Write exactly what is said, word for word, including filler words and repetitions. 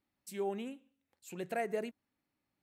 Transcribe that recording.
sulle tre derivazioni